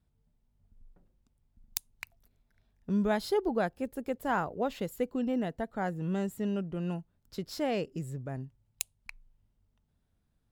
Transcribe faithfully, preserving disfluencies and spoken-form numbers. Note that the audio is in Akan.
Mmarahyɛbagua ketekete a wɔhwɛ Sekunde na Takoradi Mansin no do no kyekyɛɛ edziban.